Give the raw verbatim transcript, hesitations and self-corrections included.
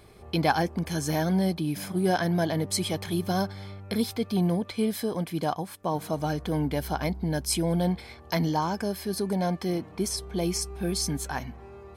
In der alten Kaserne, die früher einmal eine Psychiatrie war, richtet die Nothilfe- und Wiederaufbauverwaltung der Vereinten Nationen ein Lager für sogenannte Displaced Persons ein.